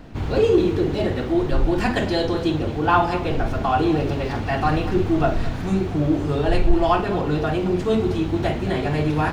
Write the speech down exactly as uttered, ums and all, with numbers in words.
เฮ้ยตื่นเต้นเดี๋ยวกูเดี๋ยวกูถ้าเกิดเจอตัวจริงเดี๋ยวกูเล่าให้เป็นแบบสตอรี่เลยไปเลยครับแต่ตอนนี้คือกูแบบมึงหูเหออะไรกูร้อนไปหมดเลยตอนนี้มึงช่วยกูทีกูแต่งที่ไหนยังไงดีวะ